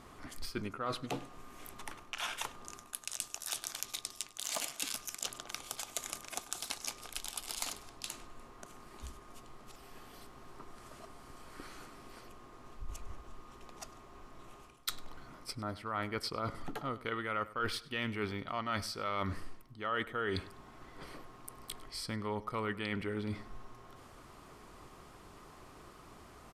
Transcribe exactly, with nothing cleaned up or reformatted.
Sidney Crosby. That's nice. Ryan gets that. Okay, we got our first game jersey. Oh, nice. Um, Jari Kurri. Single color game jersey.